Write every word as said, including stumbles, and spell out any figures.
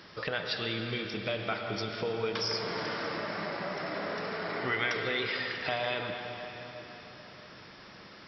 I can actually move the bed backwards and forwards remotely. Um,